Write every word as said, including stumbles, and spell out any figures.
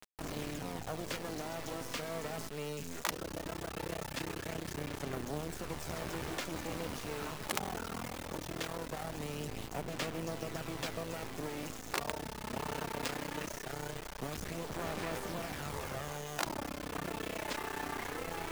Original love, yes sir, that's me. A little bit of money, that's three and three. From the womb to the tomb, we be keeping it G. What you know about me? Everybody know that I be rapping like three. So, I'm up around the sun. West Hill, Broad, West, where I'm from.